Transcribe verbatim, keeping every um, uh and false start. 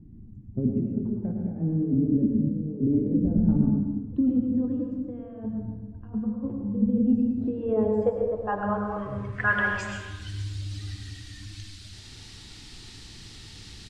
Tous les touristes avant devaient visiter cette pagode de Canais.